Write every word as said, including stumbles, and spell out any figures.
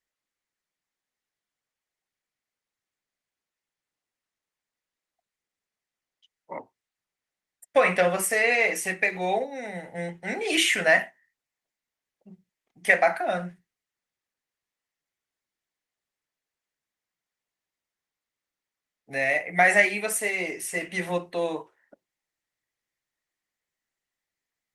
Pô, então você, você pegou um, um, um nicho, né? Que é bacana. Né? Mas aí você, você pivotou.